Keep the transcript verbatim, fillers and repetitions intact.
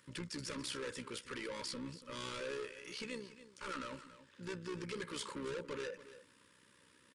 Duke the Dumpster, I think, was pretty awesome. Uh, he didn't, I don't know, the, the, the gimmick was cool, but it,